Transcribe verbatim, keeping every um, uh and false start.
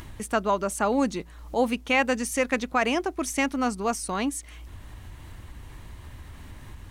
Estadual da Saúde, houve queda de cerca de quarenta por cento nas doações